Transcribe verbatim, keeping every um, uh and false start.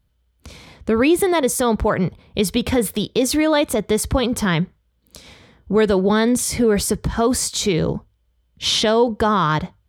The reason that is so important is because the Israelites at this point in time were the ones who are supposed to show God